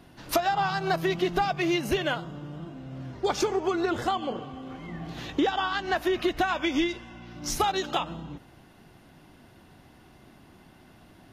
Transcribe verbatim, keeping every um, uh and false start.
فيرى أن في كتابه زنا وشرب للخمر، يرى أن في كتابه سرقة